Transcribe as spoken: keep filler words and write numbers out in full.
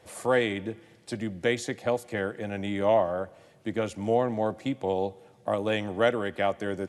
afraid to do basic health care in an E R because more and more people are laying rhetoric out there that